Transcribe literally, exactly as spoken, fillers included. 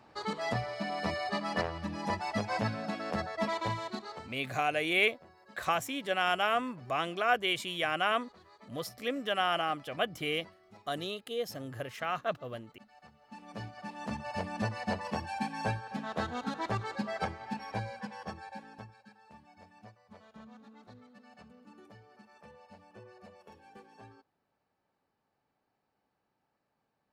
मेघालये खासीजनानां, बाङ्ग्लादेशीयानां, मुस्लिम्जनानां च मध्ये अनेके सङ्घर्षाः भवन्ति।